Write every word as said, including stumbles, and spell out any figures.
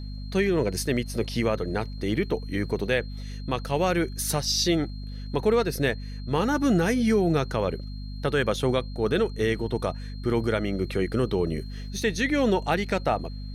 というのがですねみっつのキーワードになっているということで、まあ、変わる、刷新、まあ、これはですね学ぶ内容が変わる。例えば小学校での英語とかプログラミング教育の導入、そして授業のあり方、まあ